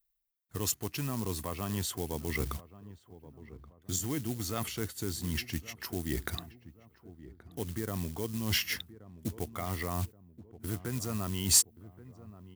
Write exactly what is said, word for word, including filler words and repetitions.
Rozpoczynam rozważanie Słowa Bożego. Zły duch zawsze chce zniszczyć człowieka. Odbiera mu godność, upokarza, wypędza na miejsce